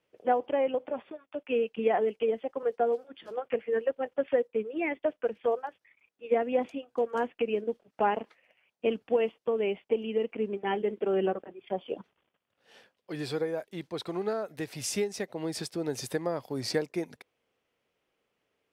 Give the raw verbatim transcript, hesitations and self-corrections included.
la otra, el otro asunto que, que ya, del que ya se ha comentado mucho, ¿no? Que al final de cuentas se tenía a estas personas y ya había cinco más queriendo ocupar el puesto de este líder criminal dentro de la organización. Oye, Zoraida, y pues con una deficiencia, como dices tú, en el sistema judicial que